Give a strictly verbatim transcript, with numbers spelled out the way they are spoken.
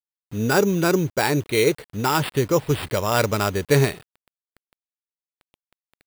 نرم نرم pain cake ناشتے کو خوشگوار بنا دیتے ہیں۔